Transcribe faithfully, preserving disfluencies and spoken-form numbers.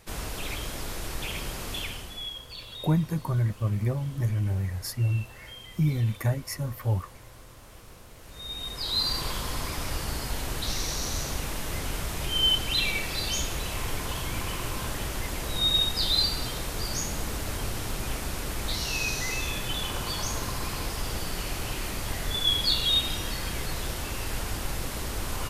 Cuenta con el Pabellón de la Navegación y el Kaiser-Forum.